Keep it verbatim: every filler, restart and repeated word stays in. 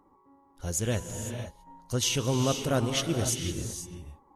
Хәзрәт, кыз чыгылнап тора, нишлибез? Диде.